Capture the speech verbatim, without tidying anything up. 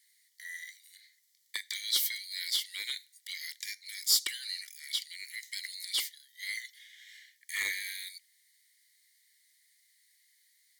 Um, it does feel last minute, but I did not start on it last minute. I've been on this for a while, and